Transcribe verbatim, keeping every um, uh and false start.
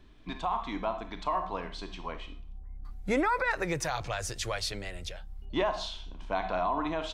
To talk to you about the guitar player situation. You know about the guitar player situation, manager? Yes. In fact, I already have